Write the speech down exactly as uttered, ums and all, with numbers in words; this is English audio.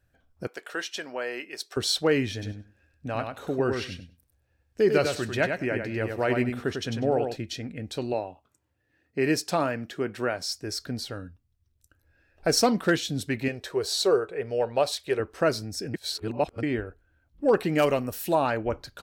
that the Christian way is persuasion, not, not coercion. coercion. They, they thus, thus reject, reject the idea of writing Christian moral teaching into law. It is time to address this concern. As some Christians begin to assert a more muscular presence in fear, working out on the fly what to